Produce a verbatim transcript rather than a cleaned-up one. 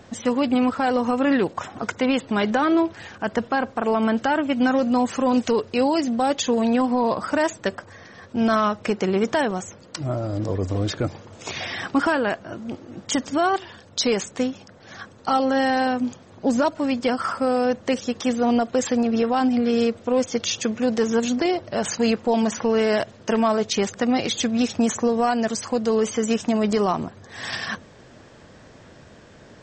Сьогодні Михайло Гаврилюк, активіст Майдану, а тепер парламентар від Народного фронту. І ось бачу у нього хрестик на кителі. Вітаю вас. Добре, здоровечка. Михайле, четвер чистий, але у заповідях тих, які написані в Євангелії, просять, щоб люди завжди свої помисли тримали чистими і щоб їхні слова не розходилися з їхніми ділами.